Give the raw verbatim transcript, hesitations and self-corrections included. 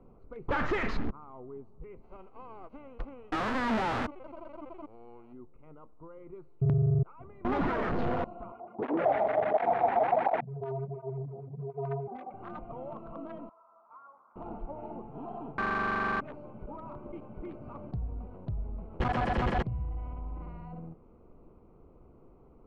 Space. That's it! How is this an art? All you can upgrade is... I mean, look at it! Or commence total long this piece of...